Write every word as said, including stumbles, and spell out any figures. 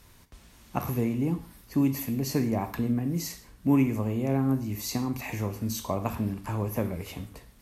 Aqbayli tuwi-d fell-as ad yeɛqel iman-is, ma ur yebɣi ara ad yefsi am teḥjurt n sskeṛ daxel n lqahwa taberkant.